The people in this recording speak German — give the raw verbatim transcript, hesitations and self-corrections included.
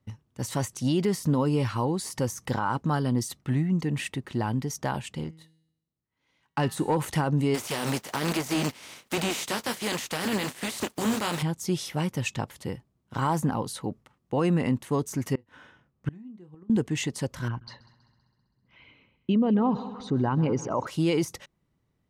dass fast jedes neue Haus das Grabmal eines blühenden Stück Landes darstellt? Allzu oft haben wir es ja mit angesehen, wie die Stadt auf ihren steinernen Füßen unbarmherzig weiterstapfte, Rasen aushob, Bäume entwurzelte, blühende Holunderbüsche zertrat. Immer noch, solange es auch her ist,